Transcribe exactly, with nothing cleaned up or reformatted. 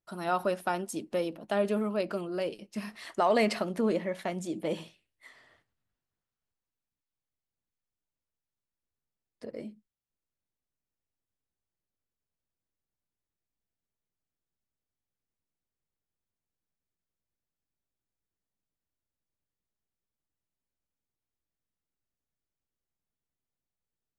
可能要会翻几倍吧，但是就是会更累，就劳累程度也是翻几倍。对，